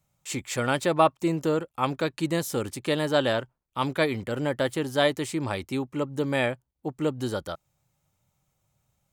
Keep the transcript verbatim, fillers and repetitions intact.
शिक्षणाच्या बाबतीन तर आमकां कितें सर्च केलें जाल्यार आमकां इंटरनॅटाचेर जाय तशी म्हायती उपलब्द मेळ उपलब्द जाता.